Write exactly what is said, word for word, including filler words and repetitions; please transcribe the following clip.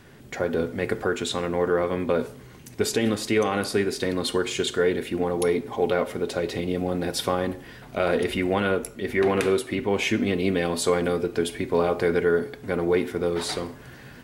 tried to make a purchase on an order of them. But the stainless steel, honestly, the stainless works just great. If you want to wait, hold out for the titanium one, that's fine. Uh, if you want to, if you're one of those people, shoot me an email so I know that there's people out there that are going to wait for those. So